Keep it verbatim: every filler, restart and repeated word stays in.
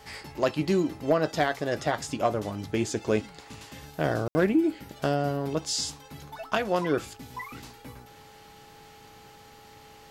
like you do one attack and it attacks the other ones, basically. Alrighty, uh, let's... I wonder if...